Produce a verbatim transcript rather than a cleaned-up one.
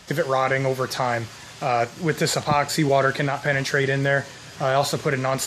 of it rotting over time. Uh, with this epoxy, water cannot penetrate in there. I also put a non